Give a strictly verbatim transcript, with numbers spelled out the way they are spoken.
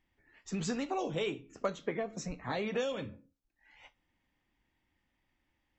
Você não precisa nem falar o hey. Você pode pegar e falar assim, how you doing?